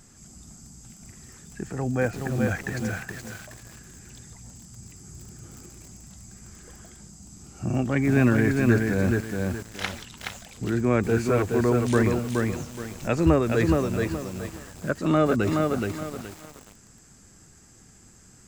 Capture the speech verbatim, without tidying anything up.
See if an old bass will come back this time. I don't think he's interested this time. We're just going to settle for the old bring him. That's another decent one. That's another decent one.